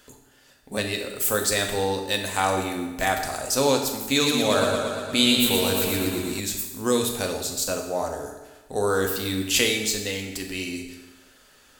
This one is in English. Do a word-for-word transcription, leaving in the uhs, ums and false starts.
When you, for example, in how you baptize. Oh, it feels more meaningful if you use rose petals instead of water. Or if you change the name to be